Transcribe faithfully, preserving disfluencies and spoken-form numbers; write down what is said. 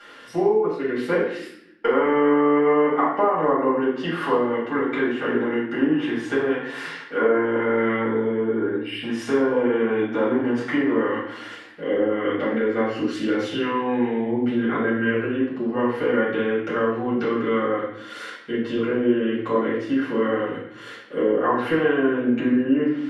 Faut, ce que je sais. Euh, à part euh, l'objectif euh, pour lequel je suis allé dans le pays, j'essaie euh, j'essaie d'aller m'inscrire euh, euh, dans des associations ou bien à la mairie pour pouvoir faire des travaux d'ordre, je dirais, collectif, euh, euh, afin de mieux